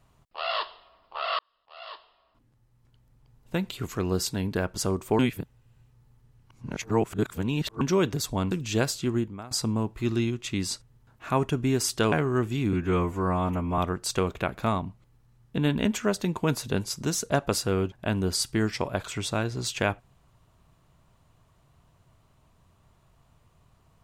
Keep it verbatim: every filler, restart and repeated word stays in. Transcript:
Thank you for listening to episode forty. If you enjoyed this one, I suggest you read Massimo Pigliucci's How to Be a Stoic, reviewed over on a moderate stoic dot com. In an interesting coincidence, this episode and the Spiritual Exercises chapter